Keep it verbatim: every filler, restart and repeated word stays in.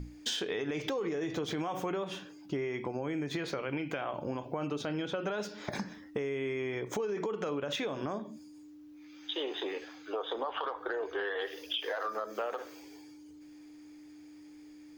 La historia de estos semáforos, que como bien decía se remita a unos cuantos años atrás, eh, fue de corta duración, ¿no? Sí, sí. Los semáforos creo que llegaron a andar